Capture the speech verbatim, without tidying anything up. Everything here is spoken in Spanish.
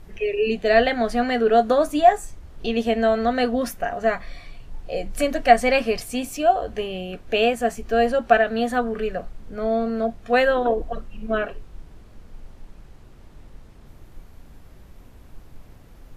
Que literal la emoción me duró dos días y dije, no, no me gusta. O sea, eh, siento que hacer ejercicio de pesas y todo eso para mí es aburrido. No, no puedo continuar.